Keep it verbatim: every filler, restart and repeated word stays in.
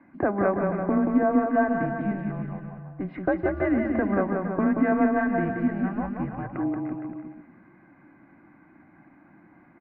tabula kukulu gy'Abaganda ekinnono. Ekika ky'emmere ekitabula kukulu gy'Abaganda ekinnono ge matooke.